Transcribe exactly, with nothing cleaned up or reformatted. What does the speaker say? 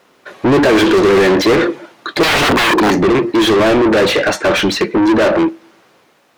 Мы также поздравляем тех, кто уже был избран, и желаем удачи оставшимся кандидатам.